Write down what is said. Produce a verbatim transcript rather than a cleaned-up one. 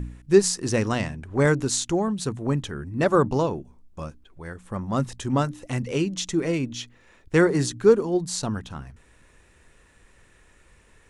This is a land where the storms of winter never blow, but where from month to month and age to age there is good old summertime.